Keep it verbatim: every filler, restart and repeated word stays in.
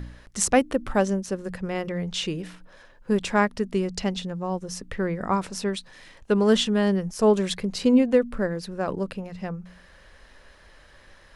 Despite the presence of the commander-in-chief, who attracted the attention of all the superior officers, the militiamen and soldiers continued their prayers without looking at him.